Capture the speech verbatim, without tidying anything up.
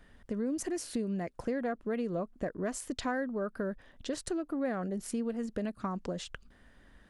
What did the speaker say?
The rooms had assumed that cleared-up, ready look that rests the tired worker just to look around and see what has been accomplished.